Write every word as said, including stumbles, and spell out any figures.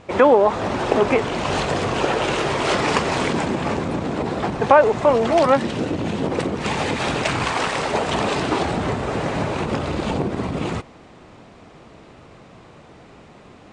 door. It'll get... The boat will fall in water.